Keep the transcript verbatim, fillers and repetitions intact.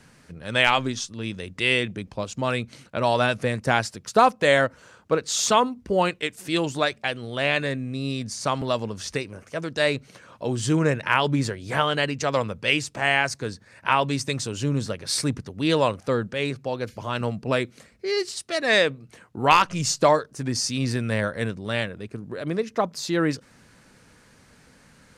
And, and they obviously, they did, big plus money and all that fantastic stuff there. But at some point, it feels like Atlanta needs some level of statement. The other day, Ozuna and Albies are yelling at each other on the base pass because Albies thinks Ozuna's like asleep at the wheel on third base. Ball gets behind home plate. It's been a rocky start to the season there in Atlanta. They could, I mean, they just dropped the series